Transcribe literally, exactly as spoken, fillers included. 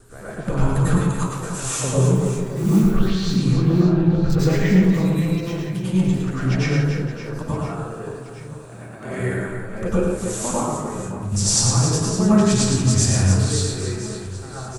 But the farm, in size, the largest of these animals.